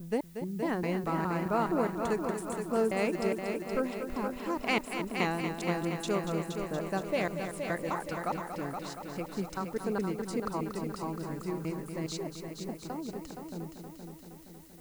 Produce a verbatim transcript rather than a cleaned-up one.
Then, then, and by and by, took us to close day, perhaps, and and children the the fair started to go after. Take the top of the to call to call to do it.